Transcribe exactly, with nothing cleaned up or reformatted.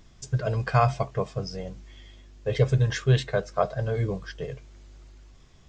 ist mit einem K-Faktor versehen, welcher für den Schwierigkeitsgrad einer Übung steht.